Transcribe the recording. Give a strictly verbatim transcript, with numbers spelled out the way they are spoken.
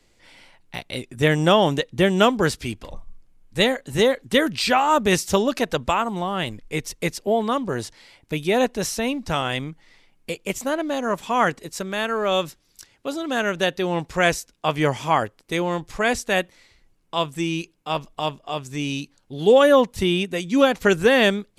They're known, they're numbers people. Their their their job is to look at the bottom line. It's it's all numbers, but yet at the same time, it's not a matter of heart. It's a matter of it wasn't a matter of that they were impressed of your heart. They were impressed that of the of of of the loyalty that you had for them